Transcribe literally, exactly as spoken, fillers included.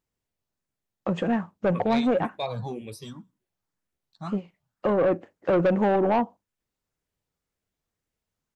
Ở chỗ nào? Gần Mà quan ngay Huệ đi à? qua gần hồ một xíu. Hả? Thì ở, ở ở gần hồ đúng không?